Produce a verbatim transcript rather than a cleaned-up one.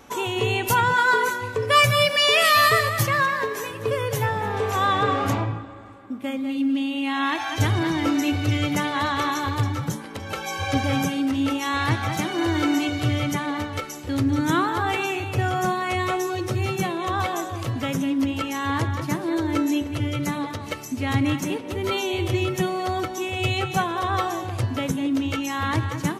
गली में आचा निकला, गली में आचा निकला, तुम आए तो आया मुझे याद, गली में आचा निकला, जाने कितने दिनों के बाद गली में आचा